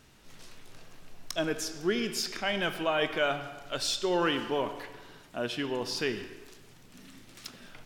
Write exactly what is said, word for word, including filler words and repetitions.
And it reads kind of like a, a storybook, as you will see.